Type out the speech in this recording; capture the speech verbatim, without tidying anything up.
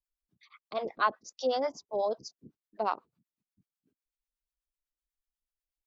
an upscale sports bar.